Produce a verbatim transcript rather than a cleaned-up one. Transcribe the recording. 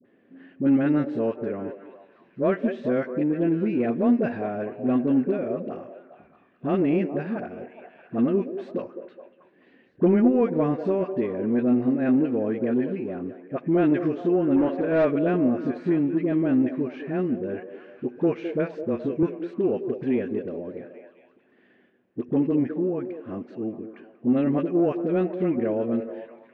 Men männen sa till dem: varför söker ni den levande här bland de döda? Han är inte här, han har uppstått. Kom ihåg vad han sa till er medan han ännu var i Galileen, att människosonen måste överlämnas i syndiga människors händer och korsfästas och uppstå på tredje dagen. Då kom de ihåg hans ord, och när de hade återvänt från graven